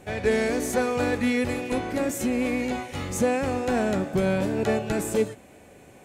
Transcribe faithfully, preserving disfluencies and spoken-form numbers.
Ada salah dirimu kasih, salah pada nasib.